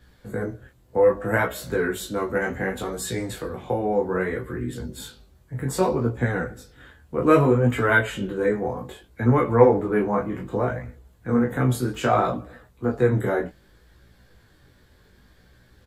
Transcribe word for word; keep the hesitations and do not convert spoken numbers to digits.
them, or perhaps there's no grandparents on the scenes for a whole array of reasons. And consult with the parents. What level of interaction do they want? And what role do they want you to play? And when it comes to the child, let them guide you.